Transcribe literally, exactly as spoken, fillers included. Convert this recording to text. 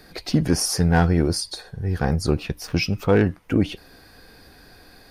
Ein fiktives Szenario ist, wäre ein solcher Zwischenfall durch